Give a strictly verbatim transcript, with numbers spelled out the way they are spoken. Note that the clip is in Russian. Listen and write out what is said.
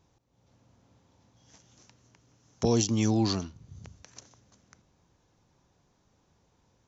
поздний ужин